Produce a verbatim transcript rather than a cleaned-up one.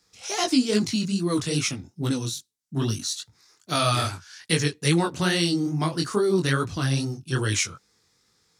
heavy M T V rotation when it was released. Uh, yeah. If it, they weren't playing Motley Crue, they were playing Erasure.